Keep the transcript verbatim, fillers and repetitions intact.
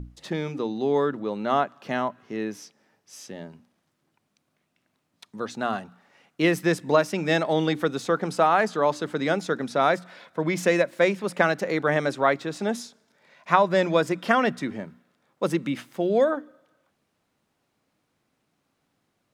tomb, the Lord will not count his sin. Verse nine. Is this blessing then only for the circumcised or also for the uncircumcised? For we say that faith was counted to Abraham as righteousness. How then was it counted to him? Was it before